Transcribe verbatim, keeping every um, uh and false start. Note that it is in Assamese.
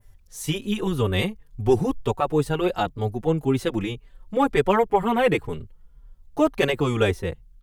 চি ই অ'-জনে বহুত টকা-পইচালৈ আত্মগোপন কৰিছে বুলি মই পেপাৰত পঢ়া নাই দেখোন। ক'ত কেনেকৈ ওলাইছে?